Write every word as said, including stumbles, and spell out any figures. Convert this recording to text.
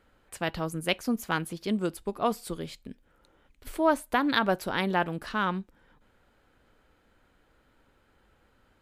zweitausendsechsundzwanzig in Würzburg auszurichten. Bevor es dann aber zur Einladung kam,